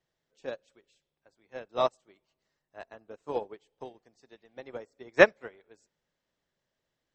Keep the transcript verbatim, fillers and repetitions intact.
church which, as we heard last week uh, and before, which Paul considered in many ways to be exemplary. It was